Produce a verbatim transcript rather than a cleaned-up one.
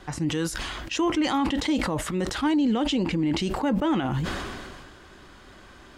passengers shortly after takeoff from the tiny lodging community Cuevana.